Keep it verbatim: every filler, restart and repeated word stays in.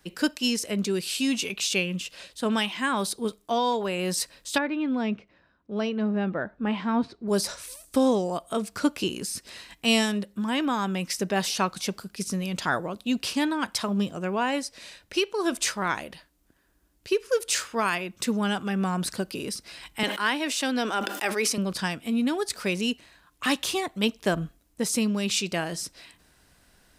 cookies and do a huge exchange. So my house was always, starting in like late November, my house was full of cookies. And my mom makes the best chocolate chip cookies in the entire world. You cannot tell me otherwise. People have tried. People have tried to one-up my mom's cookies, and I have shown them up every single time. And you know what's crazy? I can't make them the same way she does.